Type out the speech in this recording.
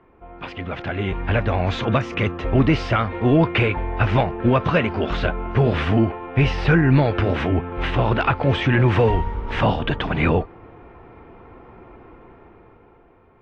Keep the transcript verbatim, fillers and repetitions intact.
Parce qu'ils doivent aller à la danse, au basket, au dessin, au hockey, avant ou après les courses. Pour vous, et seulement pour vous, Ford a conçu le nouveau Ford Tourneo.